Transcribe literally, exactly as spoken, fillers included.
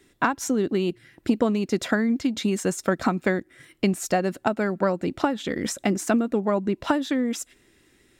Absolutely, people need to turn to Jesus for comfort instead of other worldly pleasures. And some of the worldly pleasures